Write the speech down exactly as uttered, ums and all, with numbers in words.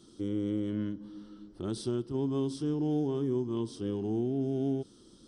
فستبصر ويبصرون